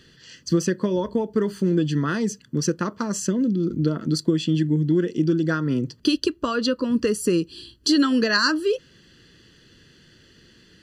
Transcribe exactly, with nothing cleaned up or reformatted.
Se você coloca ou aprofunda demais, você está passando do, do, dos coxins de gordura e do ligamento. O que, que pode acontecer de não grave